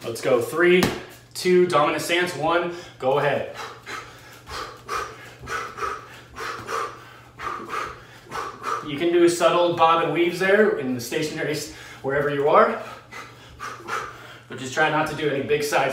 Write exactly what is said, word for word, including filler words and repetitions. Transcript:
Let's go. Three, two, dominant stance. One, go ahead. You can do subtle bob and weaves there in the stationary, wherever you are, but just try not to do any big side